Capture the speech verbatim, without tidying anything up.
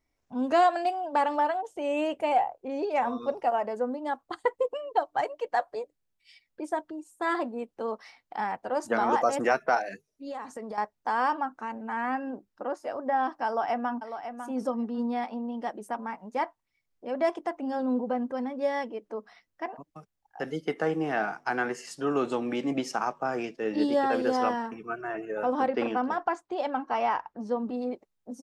Enggak, mending bareng-bareng sih. Kayak, iya ampun Oh, kalau ada zombie ngapain? Ngapain kita pi- pisah-pisah gitu. Nah, terus jangan bawa lupa deh, senjata ya. iya senjata, makanan. Terus ya udah kalau emang si zombinya ini nggak bisa manjat, ya udah kita tinggal nunggu bantuan aja gitu. Kan Oh, tadi kita ini ya analisis dulu zombie ini bisa apa gitu ya. Jadi iya kita bisa iya. selamat gimana ya. Kalau hari Penting itu. pertama pasti emang kayak zombie